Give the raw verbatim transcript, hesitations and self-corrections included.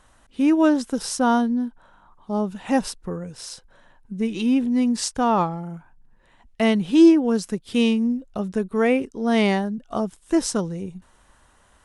He was the son of Hesperus, the evening star, and he was the king of the great land of Thessaly.